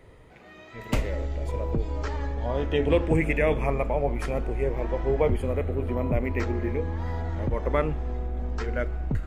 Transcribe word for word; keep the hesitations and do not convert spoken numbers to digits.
তাৰপিছত আকৌ মই টেবুলত পঢ়ি কেতিয়াও ভাল নাপাওঁ, মই বিচনাত পঢ়িয়ে ভাল পাওঁ। সৰুৰ পৰা বিচনাতে পঢ়োঁ, যিমান দামী টেবুল দিলোঁ। আৰু বৰ্তমান এইবিলাক